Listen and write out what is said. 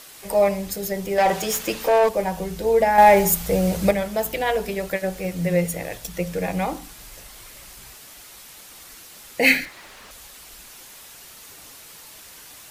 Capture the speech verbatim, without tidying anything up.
con su sentido artístico, con la cultura, este, bueno, más que nada lo que yo creo que debe ser arquitectura, ¿no?